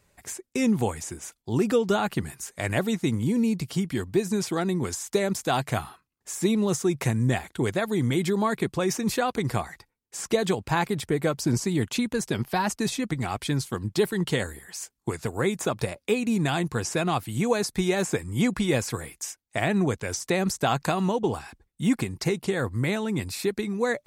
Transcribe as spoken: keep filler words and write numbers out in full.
invoices, legal documents, and everything you need to keep your business running with Stamps dot com. Seamlessly connect with every major marketplace and shopping cart. Schedule package pickups and see your cheapest and fastest shipping options from different carriers. With rates up to eighty-nine percent off U S P S and U P S rates. And with the Stamps dot com mobile app, you can take care of mailing and shipping wherever